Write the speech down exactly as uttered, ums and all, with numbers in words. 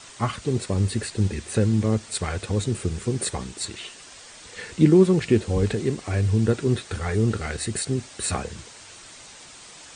achtundzwanzigsten Dezember zweitausendfünfundzwanzig. Die Losung steht heute im hundertdreiunddreißigsten Psalm.